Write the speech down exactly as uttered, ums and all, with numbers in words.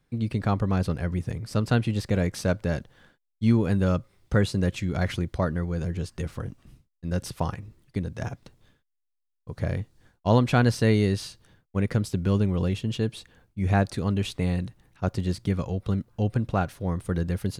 you can compromise on everything. Sometimes you just gotta accept that you and the person that you actually partner with are just different, and that's fine. You can adapt. Okay. All I'm trying to say is, when it comes to building relationships, you have to understand how to just give an open open platform for the differences